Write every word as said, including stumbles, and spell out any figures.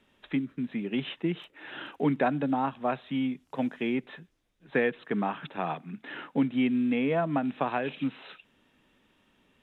finden Sie richtig und dann danach, was Sie konkret selbst gemacht haben. Und je näher man Verhaltens